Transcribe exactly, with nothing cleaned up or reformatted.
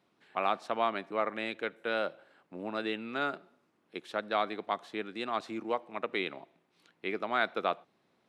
පළාත් සභා මැතිවරණයකට මුහුණ දෙන්න එක්සත් ජාතික පක්ෂයට තියෙන අසීරුවක් මට පේනවා. ඒක තමයි ඇත්ත තත්ත්වය.